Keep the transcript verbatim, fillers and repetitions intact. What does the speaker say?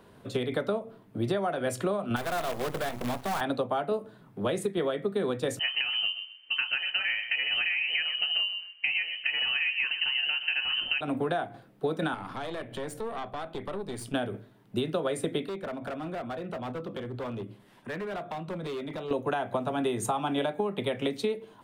చేరికతో విజయవాడ వెస్ట్లో నగరాల vote bank మొత్తం ఆయనతో పాటు వైసీపీ వైపుకి వచ్చేసింది. కూడా పోతిన హైలైట్ చేస్తూ ఆ పార్టీ పరువు తీస్తున్నారు. దీంతో వైసీపీకి క్రమక్రమంగా మరింత మద్దతు పెరుగుతోంది. రెండు వేల పంతొమ్మిది ఎన్నికల్లో కూడా కొంతమంది సామాన్యులకు టికెట్లు ఇచ్చి